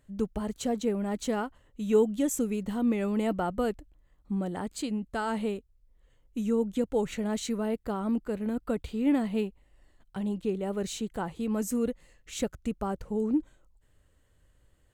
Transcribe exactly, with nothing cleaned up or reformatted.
दुपारच्या जेवणाच्या योग्य सुविधा मिळवण्याबाबत मला चिंता आहे. योग्य पोषणाशिवाय काम करणं कठीण आहे आणि गेल्या वर्षी काही मजूर शक्तिपात होऊन